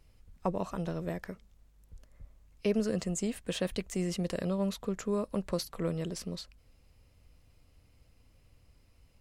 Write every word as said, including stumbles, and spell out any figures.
aber auch andere Werke. Ebenso intensiv beschäftigt sie sich mit Erinnerungskultur und Postkolonialismus.